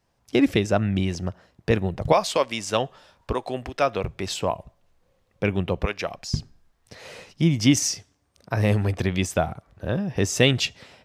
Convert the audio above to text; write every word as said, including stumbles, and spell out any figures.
Ele fez a mesma pergunta. Qual a sua visão para o computador pessoal? Perguntou para o Jobs. E ele disse, em uma entrevista, né, recente,